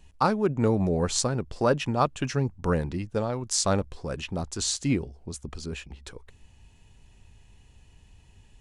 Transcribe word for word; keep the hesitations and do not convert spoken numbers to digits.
I would no more sign a pledge not to drink brandy than I would sign a pledge not to steal, was the position he took.